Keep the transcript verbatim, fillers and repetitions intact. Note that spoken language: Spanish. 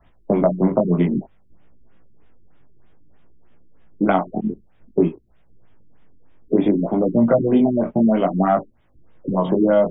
Fundación Carolina. La, sí, sí, sí, la Fundación Carolina es una de las más, no sé,